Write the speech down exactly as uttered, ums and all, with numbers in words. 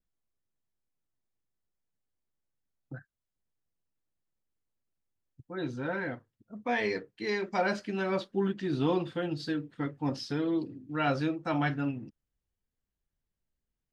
Pois é. Rapaz, é porque parece que o negócio politizou, não foi? Não sei o que foi que aconteceu. O Brasil não está mais dando.